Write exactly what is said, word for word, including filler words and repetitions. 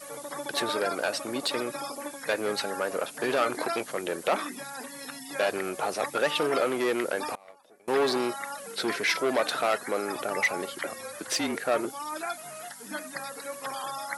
beziehungsweise beim ersten Meeting werden wir uns dann gemeinsam erst Bilder angucken von dem Dach, werden ein paar Berechnungen angehen, ein paar Prognosen, zu wie viel Stromertrag man da wahrscheinlich ja, beziehen kann.